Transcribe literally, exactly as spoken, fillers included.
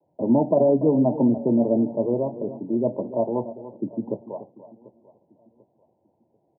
Formó para ello una comisión organizadora presidida por Carlos Chiquito Suárez.